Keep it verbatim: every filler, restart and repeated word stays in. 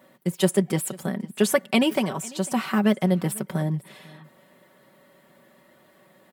It's just a discipline, just like anything else, just a habit and a discipline.